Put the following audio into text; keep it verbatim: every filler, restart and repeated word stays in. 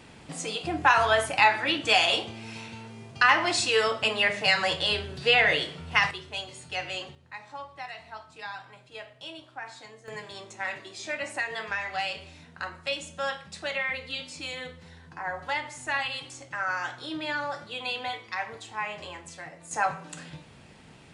So you can follow us every day. I wish you and your family a very happy Thanksgiving. I hope that I've helped you out, and if you have any questions in the meantime, be sure to send them my way on Facebook, Twitter, YouTube, our website, uh, email, you name it, I will try and answer it. So